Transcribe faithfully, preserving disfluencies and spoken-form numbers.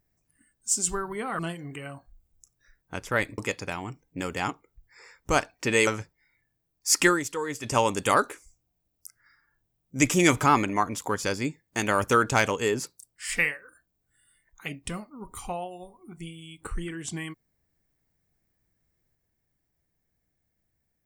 This is where we are, Nightingale. That's right. We'll get to that one, no doubt. But today we have scary stories to tell in the dark, The King of Common, Martin Scorsese, and our third title is Cher. I don't recall the creator's name.